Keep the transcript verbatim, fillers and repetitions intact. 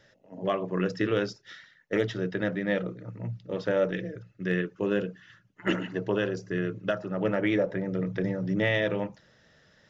o algo por el estilo, es el hecho de tener dinero, digamos, ¿no? O sea, de, de poder, de poder este, darte una buena vida teniendo, teniendo dinero,